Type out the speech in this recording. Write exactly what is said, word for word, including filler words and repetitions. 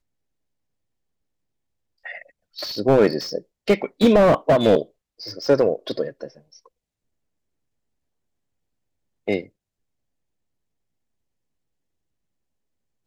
すごいですね。結構今はもう、そうですか、それともちょっとやったりされますか？ええ。